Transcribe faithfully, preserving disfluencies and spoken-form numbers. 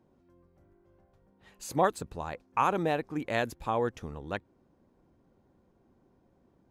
Smart Supply automatically adds power to an electric